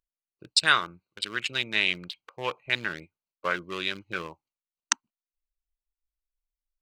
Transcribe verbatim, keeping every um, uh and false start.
The town was originally named Port Henry by William Hill.